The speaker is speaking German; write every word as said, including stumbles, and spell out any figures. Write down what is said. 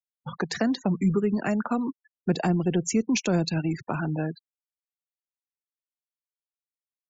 noch getrennt vom übrigen Einkommen mit einem reduzierten Steuertarif behandelt.